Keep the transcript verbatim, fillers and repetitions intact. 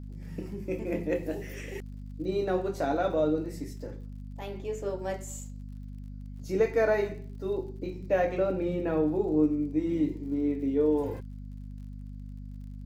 నీ నవ్వు చాలా బాగుంది sister. Thank you so much. చిలకర ఇత్తు tick talk లో నీ నవ్వు ఉంది వీడియో.